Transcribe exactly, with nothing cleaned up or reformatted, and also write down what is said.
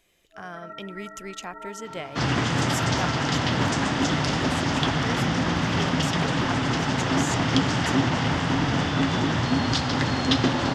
Um, and you read three chapters a day.